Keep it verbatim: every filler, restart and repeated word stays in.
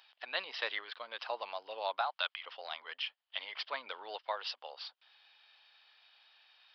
And then he said he was going to tell them a little about that beautiful language, and he explained the rule of participles.